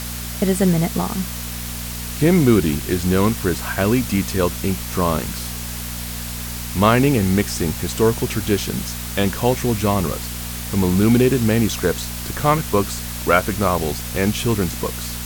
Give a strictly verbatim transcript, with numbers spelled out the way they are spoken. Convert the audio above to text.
It is a minute long. Kim Moody is known for his highly detailed ink drawings. Mining and mixing historical traditions and cultural genres, from illuminated manuscripts to comic books, graphic novels, and children's books.